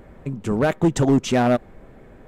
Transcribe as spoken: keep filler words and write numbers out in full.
directly to Luciano.